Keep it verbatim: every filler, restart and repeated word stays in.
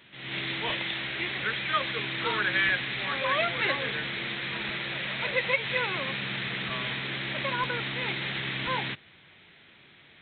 Well, there's still some four and a half, four and a half. What happened? What did they do? Um, Look at all those things. Oh.